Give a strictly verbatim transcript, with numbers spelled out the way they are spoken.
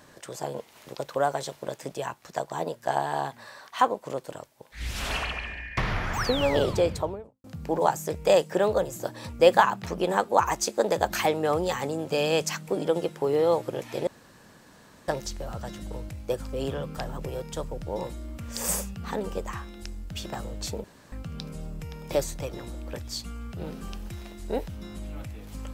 조상 누가 돌아가셨구나 드디어 아프다고 하니까 하고 그러더라고. 분명히 이제 점을 보러 왔을 때 그런 건 있어. 내가 아프긴 하고 아직은 내가 갈 명이 아닌데 자꾸 이런 게 보여요. 그럴 때는 집에 와가지고 내가 왜 이럴까요 하고 여쭤보고 하는 게 나아. 비방을 치는 대수대명. 그렇지. 응? 응?